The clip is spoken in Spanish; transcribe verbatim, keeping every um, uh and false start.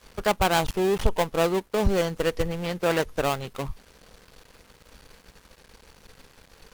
para su uso con productos de entretenimiento electrónico.